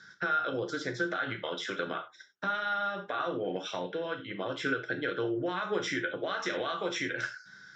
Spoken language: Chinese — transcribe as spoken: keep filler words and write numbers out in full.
他我之前是打羽毛球的嘛，他把我好多羽毛球的朋友都挖过去了，挖角挖过去了。